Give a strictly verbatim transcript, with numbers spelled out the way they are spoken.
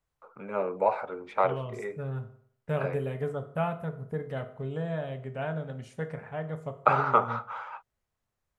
من البحر مش عارف خلاص ايه. آه، تاخد اي. الأجازة بتاعتك وترجع الكلية. يا جدعان أنا مش فاكر حاجة، فكروني يعني.